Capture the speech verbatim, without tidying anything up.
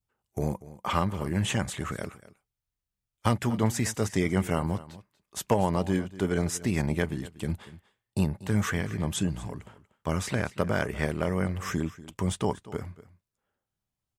Och han var ju en känslig själ. Han tog de sista stegen framåt, spanade ut över den steniga viken. Inte en själ inom synhåll, bara släta berghällar och en skylt på en stolpe.